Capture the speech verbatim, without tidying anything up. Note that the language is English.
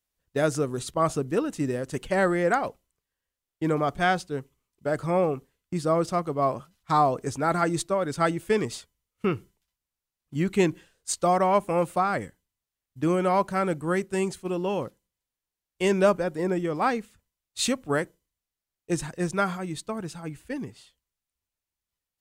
there's a responsibility there to carry it out. You know, my pastor back home, he used to always talk about how it's not how you start, it's how you finish. Hmm. You can start off on fire, doing all kind of great things for the Lord. End up at the end of your life, shipwrecked. It's, it's not how you start, it's how you finish.